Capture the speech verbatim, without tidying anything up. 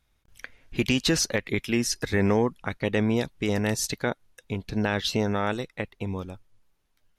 He teaches at Italy's renowned Accademia Pianistica Internazionale at Imola.